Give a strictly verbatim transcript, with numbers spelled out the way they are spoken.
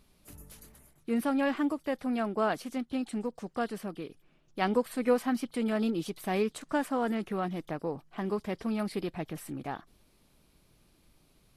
윤석열 한국 대통령과 시진핑 중국 국가주석이 양국 수교 삼십 주년인 이십사 일 축하 서원을 교환했다고 한국 대통령실이 밝혔습니다.